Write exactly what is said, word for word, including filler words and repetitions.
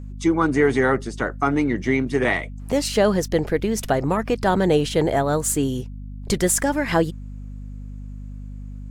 two one zero zero to start funding your dream today. This show has been produced by Market Domination, L L C. To discover how you